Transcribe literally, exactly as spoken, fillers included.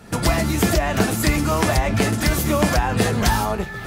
When you stand on a single leg and just go round and round.